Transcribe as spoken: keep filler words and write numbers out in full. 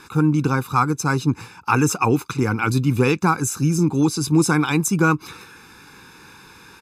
können die drei Fragezeichen alles aufklären. Also die Welt da ist riesengroß. Es muss ein einziger